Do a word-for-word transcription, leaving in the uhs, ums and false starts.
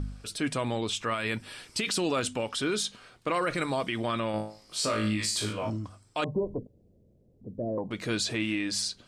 two-time All-Australian, ticks all those boxes, but I reckon it might be one or so years too long. I get the, the barrel because he is